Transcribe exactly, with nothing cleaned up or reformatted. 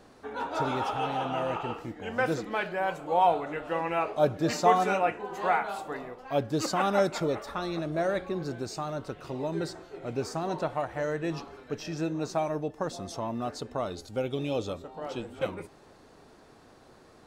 to the Italian-American people. You messed with my dad's wall when you're growing up. A dishonor, he puts it like traps for you. A dishonor to Italian-Americans, a dishonor to Columbus, a dishonor to her heritage, but she's an dishonorable person, so I'm not surprised. Vergognosa. Surprised.